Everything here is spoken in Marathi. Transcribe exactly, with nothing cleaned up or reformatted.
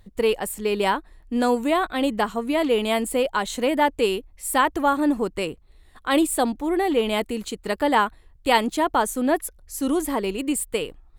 त्रे असलेल्या नवव्या आणि दहाव्या लेण्यांचे आश्रयदाते सातवाहन होते आणि संपूर्ण लेण्यातील चित्रकला त्यांच्यापासूनच सुरू झालेली दिसते.